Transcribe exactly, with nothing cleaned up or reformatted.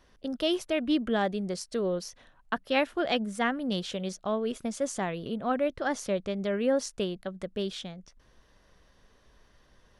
In case there be blood in the stools, a careful examination is always necessary in order to ascertain the real state of the patient.